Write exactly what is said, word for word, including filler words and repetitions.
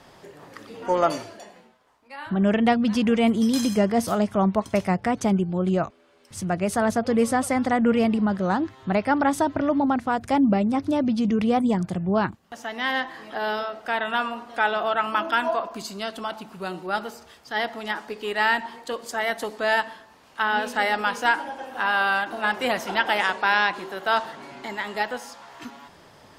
Pulen. Menu rendang biji durian ini digagas oleh kelompok P K K Candi Mulyo. Sebagai salah satu desa sentra durian di Magelang, mereka merasa perlu memanfaatkan banyaknya biji durian yang terbuang. Rasanya eh, karena kalau orang makan kok bijinya cuma dibuang-buang, terus saya punya pikiran, co saya coba uh, saya masak uh, nanti hasilnya kayak apa gitu, toh enak enggak terus.